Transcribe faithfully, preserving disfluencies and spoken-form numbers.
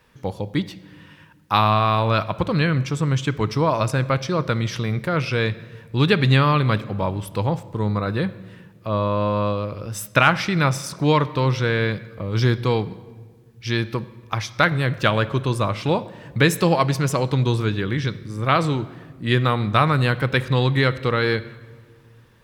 pochopiť. Ale, a potom neviem, čo som ešte počúval, ale sa mi páčila tá myšlienka, že ľudia by nemali mať obavu z toho v prvom rade. Uh, straší nás skôr to, že, že, je to, že je to až tak nejak ďaleko to zašlo, bez toho, aby sme sa o tom dozvedeli, že zrazu je nám daná nejaká technológia, ktorá je